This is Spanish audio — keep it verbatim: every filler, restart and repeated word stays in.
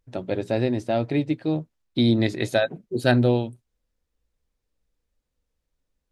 No, pero estás en estado crítico y ne- estás usando